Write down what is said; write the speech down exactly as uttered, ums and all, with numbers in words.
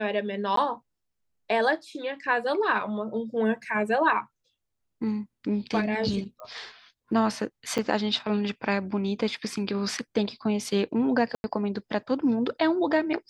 era menor, ela tinha casa lá, uma, uma casa lá. Hum, entendi. Guarajuba. Nossa, se a gente falando de praia bonita, tipo assim, que você tem que conhecer, um lugar que eu recomendo pra todo mundo é um lugar meio